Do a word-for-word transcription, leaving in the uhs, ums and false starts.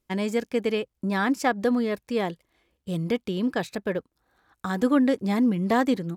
മാനേജർക്കെതിരെ ഞാൻ ശബ്ദമുയർത്തിയാൽ എൻറെ ടീം കഷ്ടപ്പെടും, അതുകൊണ്ട് ഞാൻ മിണ്ടാതിരുന്നു.